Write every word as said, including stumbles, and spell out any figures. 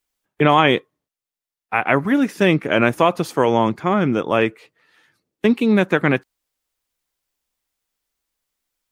you know, I, I really think, and I thought this for a long time, that like thinking that they're going to